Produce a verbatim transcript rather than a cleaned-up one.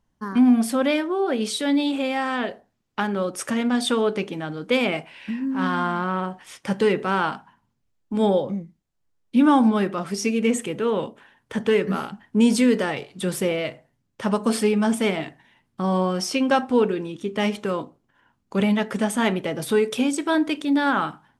うあ、ん、それを一緒に部屋、あの、使いましょう的なので、うん、あー、例えば、もう、うん、今思えば不思議ですけど、例えばにじゅう代女性、タバコ吸いません。あー、シンガポールに行きたい人、ご連絡くださいみたいな、そういう掲示板的な